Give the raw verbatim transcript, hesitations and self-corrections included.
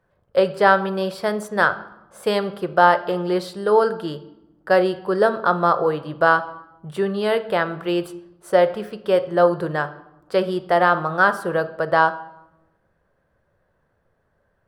ꯑꯦꯛꯖꯥꯃꯤꯅꯦꯁꯟꯁꯅ ꯁꯦꯝꯈꯤꯕ ꯏꯪꯂꯤꯁ ꯂꯣꯜꯒꯤ ꯀꯔꯤꯀꯨꯂꯝ ꯑꯃ ꯑꯣꯏꯔꯤꯕ ꯖꯨꯅꯤꯌꯔ ꯀꯦꯝꯕ꯭ꯔꯤꯖ ꯁꯔꯇꯤꯐꯤꯀꯦꯠ ꯂꯧꯗꯨꯅ ꯆꯍꯤ ꯇꯔꯥꯃꯉꯥ ꯁꯨꯔꯛꯄꯗ